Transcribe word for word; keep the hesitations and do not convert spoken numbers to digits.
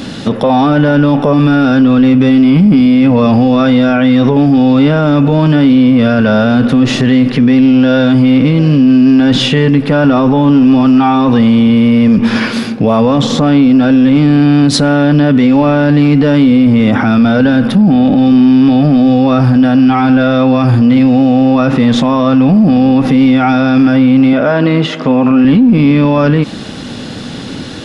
قال لقمان لابنه وهو يعظه يا بني لا تشرك بالله إن الشرك لظلم عظيم ووصينا الإنسان بوالديه حملته أمه وهنا على وهن وفصاله في عامين أن اشكر لي ولي